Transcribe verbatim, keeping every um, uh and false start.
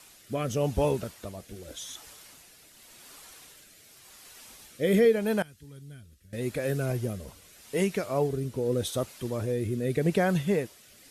vaan se on poltettava tulessa. Ei heidän enää tule nälkä, eikä enää jano, eikä aurinko ole sattuva heihin, eikä mikään he